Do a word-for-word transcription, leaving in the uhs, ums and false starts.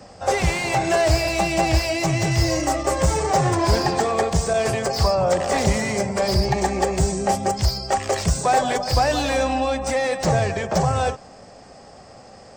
पल पल मुझे तड़पा